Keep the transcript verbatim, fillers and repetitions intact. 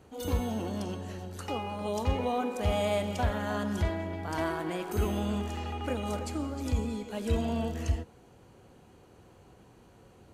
ขอวอนแฟนบ้านป่าในกรุงโปรดช่วยพยุง